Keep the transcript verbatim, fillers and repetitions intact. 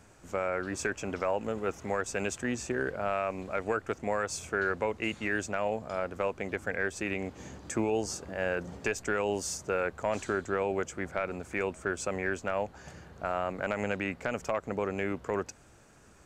Uh, research and development with Morris Industries here. Um, I've worked with Morris for about eight years now, uh, developing different air seeding tools, uh, disc drills, the contour drill, which we've had in the field for some years now. Um, and I'm going to be kind of talking about a new prototype